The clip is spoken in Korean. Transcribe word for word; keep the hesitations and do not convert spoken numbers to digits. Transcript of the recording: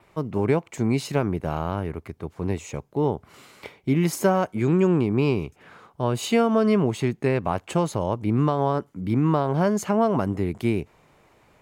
노력 중이시랍니다. 이렇게 또 보내주셨고, 일사육육님이 어, 시어머님 오실 때 맞춰서 민망한, 민망한 상황 만들기.